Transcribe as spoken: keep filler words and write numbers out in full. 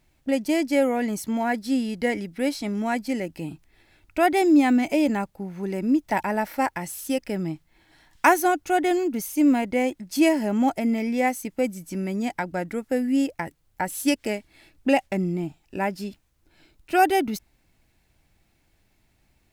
kple J J Rawlings mɔa dzi yi ɖe Liberation mɔa dzi le Gɛn. Trɔ ɖe miame eye nàku ʋu le mita alafa asieke me. Azɔ trɔ ɖe nuɖusime ɖe dziehemɔ enelia si ƒe didime nye agbadroƒe wi asieke kple ene la dzi. Trɔ ɖe du